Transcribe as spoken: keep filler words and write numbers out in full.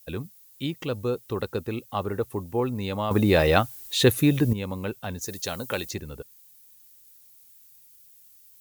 എന്നിരുന്നാലും, ഈ ക്ലബ്ബ് തുടക്കത്തിൽ അവരുടെ ഫുട്ബോൾ നിയമാവലിയായ ഷെഫീൽഡ് നിയമങ്ങൾ അനുസരിച്ചാണ് കളിച്ചിരുന്നത്.